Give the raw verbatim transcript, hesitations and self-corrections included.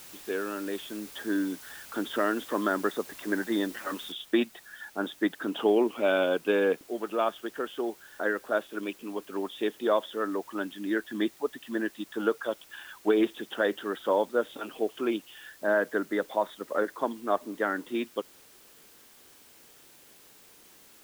there in relation to concerns from members of the community in terms of speed and speed control. Uh, the, over the last week or so, I requested a meeting with the road safety officer and local engineer to meet with the community to look at ways to try to resolve this, and hopefully uh, there'll be a positive outcome, nothing guaranteed, but